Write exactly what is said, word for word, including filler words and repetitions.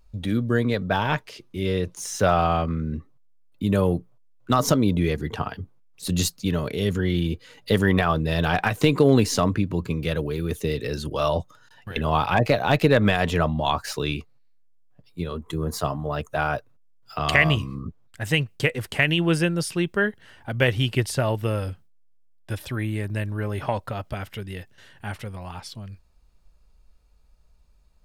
do bring it back, it's, um, you know, not something you do every time. So just, you know, every every now and then. I, I think only some people can get away with it as well. Right. You know, I, I could I could imagine a Moxley, you know, doing something like that. Um, Kenny, I think if Kenny was in the sleeper, I bet he could sell the the three and then really hulk up after the after the last one.